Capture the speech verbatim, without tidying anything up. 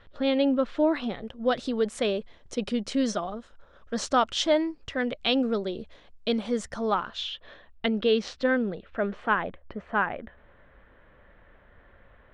planning beforehand what he would say to Kutuzov, Rostopchin turned angrily in his kalash and gazed sternly from side to side.